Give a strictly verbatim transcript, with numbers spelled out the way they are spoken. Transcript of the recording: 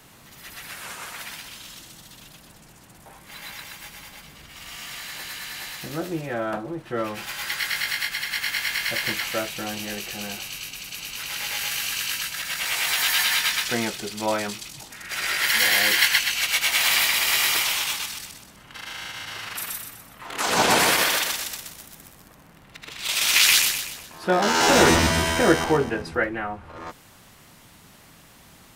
And let me uh, let me throw a compressor on here to kind of bring up this volume. Right. So I'm just gonna, just gonna record this right now.